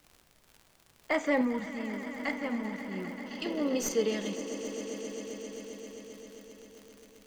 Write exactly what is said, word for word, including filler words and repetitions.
A tamurt-iw, a tamurt-iw, iwumi sriɣ-itt.